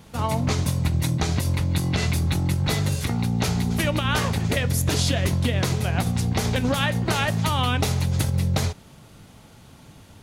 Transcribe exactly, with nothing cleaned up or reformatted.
Feel my hips, the shaking left and right, right on.